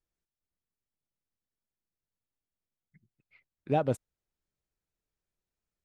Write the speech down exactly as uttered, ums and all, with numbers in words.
لا بس